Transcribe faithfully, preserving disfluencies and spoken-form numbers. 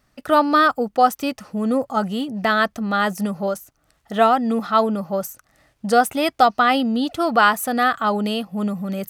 कार्यक्रममा उपस्थित हुनुअघि दाँत माझ्नुहोस् र नुहाउनुहोस् जसले तपाईँ मिठो वासना आउने हुनुहुनेछ।